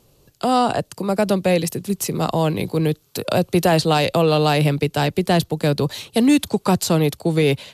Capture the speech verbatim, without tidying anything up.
Aa, että kun mä katson peilistä, että vitsi mä oon niin kuin nyt, että pitäisi lai, olla laihempi tai pitäisi pukeutua. Ja nyt kun katsoo niitä kuvia,